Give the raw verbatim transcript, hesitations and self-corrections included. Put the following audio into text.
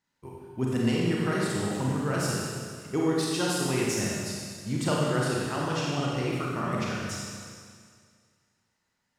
with the Name Your Price tool from Progressive. It works just the way it sounds. You tell Progressive how much you want to pay for car insurance.